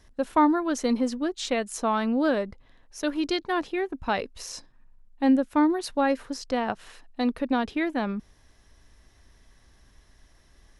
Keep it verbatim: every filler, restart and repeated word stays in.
The farmer was in his woodshed sawing wood, so he did not hear the pipes, and the farmer's wife was deaf and could not hear them.